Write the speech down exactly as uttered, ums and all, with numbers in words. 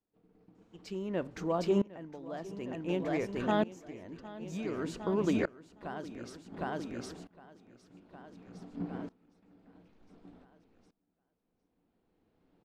eighteen of drugging and molesting and Andrea Constand years earlier. Cosby's, Cosby's, Cosby's, Cosby's, Cosby's.